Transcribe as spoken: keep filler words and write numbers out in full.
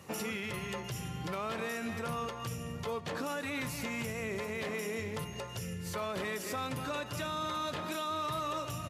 नरेंद्र पोखरी सिए सहे शंख चक्र